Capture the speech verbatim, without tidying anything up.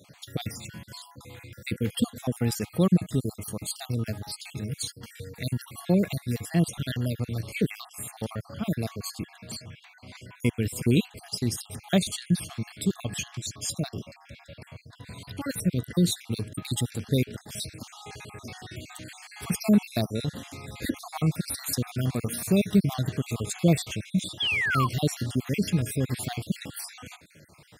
Paper two offers a core material for second-level students and core and the advanced higher-level material for higher-level students. Paper three consists of questions from the two options studied. Let's have a closer look at each of the papers. For front level, paper one consists of a number of thirty multiple choice questions and has a duration of thirty-five minutes.